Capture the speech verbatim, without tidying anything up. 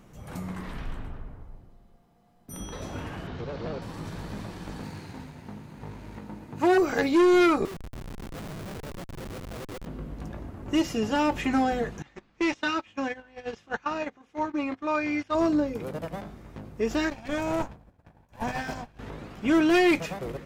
Who are you? This is optional area. This optional area is for high-performing employees only. Is that hell? Hell? You're late!